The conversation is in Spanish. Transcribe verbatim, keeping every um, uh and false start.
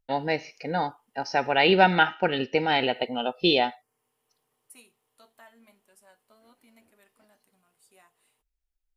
Vos me decís que no. O sea, por ahí va más por el tema de la tecnología. Sí, totalmente. O sea, todo tiene que ver con la tecnología.